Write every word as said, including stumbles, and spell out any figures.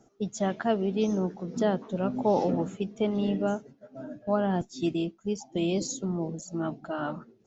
Icya kabiri ni ukubyatura ko ubufite niba warakiriye Kristo Yesu mu buzima bwawe